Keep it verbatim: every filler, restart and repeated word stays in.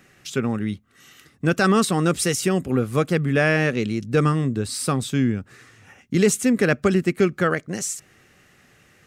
selon lui. Notamment son obsession pour le vocabulaire et les demandes de censure. Il estime que la political correctness